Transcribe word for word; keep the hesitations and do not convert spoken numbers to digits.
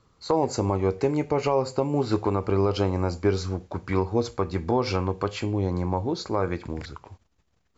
Солнце мое, ты мне, пожалуйста, музыку на приложение на Сберзвук купил. Господи Боже, но почему я не могу славить музыку?